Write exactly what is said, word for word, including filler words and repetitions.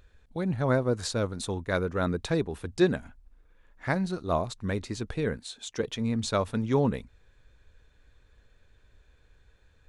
When, however, the servants all gathered round the table for dinner, Hans at last made his appearance, stretching himself and yawning.